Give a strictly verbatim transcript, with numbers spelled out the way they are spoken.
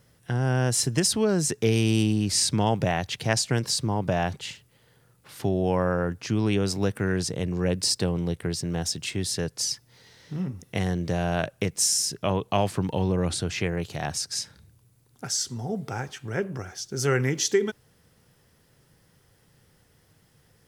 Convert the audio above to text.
Uh, so this was a small batch, cast strength small batch for Julio's Liquors and Redstone Liquors in Massachusetts. Mm. And uh, it's all, all from Oloroso sherry casks. A small batch redbreast. Is there an age statement?